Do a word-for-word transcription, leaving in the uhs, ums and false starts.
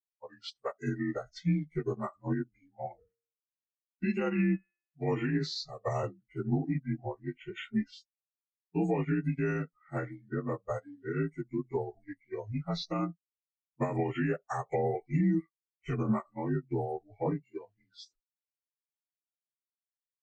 است و علتی که به معنای بیماره. دیگری واژه سبل که نوعی بیماری چشمی است. دو واژه دیگه حلیله و بلیله که دو داروی گیاهی هستند و واژه عقاقیر که به معنای داروهای گیاهی است.